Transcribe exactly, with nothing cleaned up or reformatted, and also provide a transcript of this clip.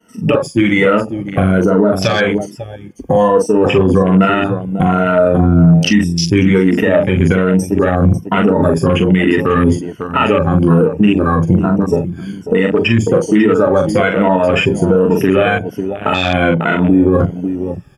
Dot Studio uh, is our website. All our socials are on there. Um, Juice Studio U K, I think, is our Instagram. I don't like social media for us. I don't handle it. Neither of them handles it. But yeah, but Juice Dot Studio is our website, and all our shit's available through there. Um, and we will.